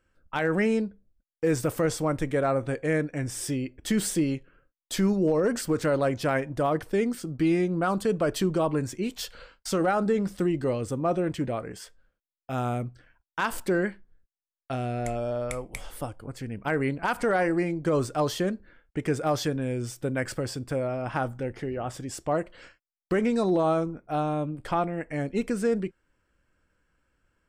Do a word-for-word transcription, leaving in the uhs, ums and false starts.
Irene is the first one to get out of the inn and see to see two wargs, which are like giant dog things, being mounted by two goblins each, surrounding three girls, a mother and two daughters. Um, after, uh, fuck, what's your name? Irene. After Irene goes Elshin, because Elshin is the next person to have their curiosity spark, bringing along um, Connor and Ikazin.